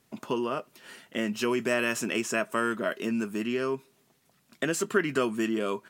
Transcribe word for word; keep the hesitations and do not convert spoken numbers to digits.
pull up. And Joey Badass and ASAP Ferg are in the video. And it's a pretty dope video.